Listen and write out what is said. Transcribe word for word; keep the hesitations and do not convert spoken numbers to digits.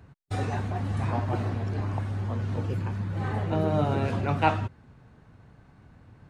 โอเคครับเอ่อน้องครับ